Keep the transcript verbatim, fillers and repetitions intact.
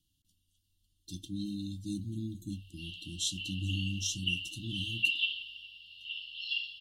Dydw i ddim yn gwybod os ydym nhw'n siarad Cymraeg.